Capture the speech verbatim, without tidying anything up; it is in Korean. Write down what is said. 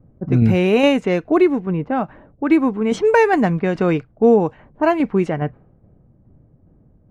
음. 배의 이제 꼬리 부분이죠. 꼬리 부분에 신발만 남겨져 있고 사람이 보이지 않았.